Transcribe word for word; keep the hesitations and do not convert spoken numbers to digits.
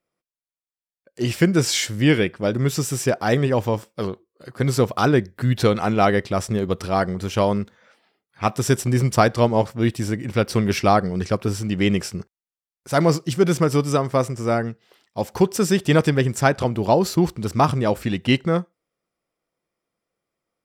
Ich finde es schwierig, weil du müsstest es ja eigentlich auch auf, also könntest du auf alle Güter- und Anlageklassen ja übertragen, um zu schauen, hat das jetzt in diesem Zeitraum auch wirklich diese Inflation geschlagen? Und ich glaube, das sind die wenigsten. Sagen wir, ich würde es mal so zusammenfassen, zu sagen, auf kurze Sicht, je nachdem, welchen Zeitraum du raussuchst, und das machen ja auch viele Gegner,